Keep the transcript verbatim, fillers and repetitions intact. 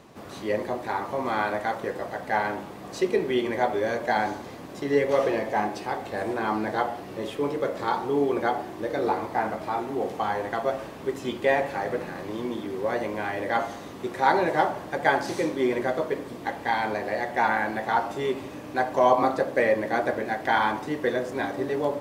เขียนคำถามเข้ามานะครับเกี่ยวกับอาการ Chicken Wing นะครับหรืออาการที่เรียกว่าเป็นอาการชักแขนนำนะครับในช่วงที่ปะทะลูกนะครับและก็หลังการปะทะลูกออกไปนะครับว่าวิธีแก้ไขปัญหานี้มีอยู่ว่ายังไงนะครับอีกครั้งนะครับอาการ Chicken Wing นะครับก็เป็นอีกอาการหลายๆอาการนะครับที่นักกอล์ฟมักจะเป็นนะครับแต่เป็นอาการที่เป็นลักษณะที่เรียกว่า